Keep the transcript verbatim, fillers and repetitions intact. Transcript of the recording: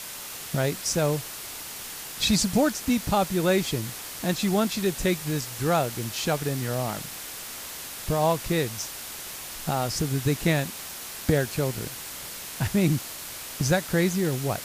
right? So she supports depopulation, and she wants you to take this drug and shove it in your arm for all kids uh, so that they can't bear children. I mean, is that crazy or what?